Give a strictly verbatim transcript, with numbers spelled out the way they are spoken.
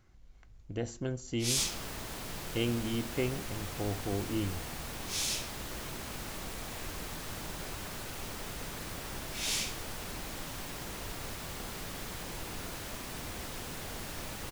Desmond Sim, Eng Yee Peng and Ho Ho Ying.